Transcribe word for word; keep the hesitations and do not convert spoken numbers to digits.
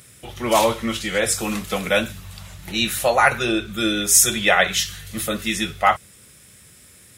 provável que não estivesse com um número tão grande. E falar de, de cereais infantis e de papas